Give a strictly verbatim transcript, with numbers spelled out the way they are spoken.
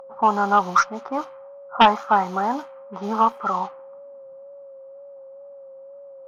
фононавушники Hi-Fi Man Diva Pro.